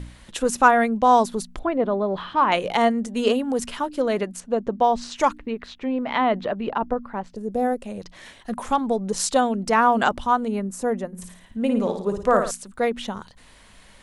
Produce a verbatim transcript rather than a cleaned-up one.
which was firing balls was pointed a little high, and the aim was calculated so that the ball struck the extreme edge of the upper crest of the barricade and crumbled the stone down upon the insurgents, mingled with bursts of grape shot.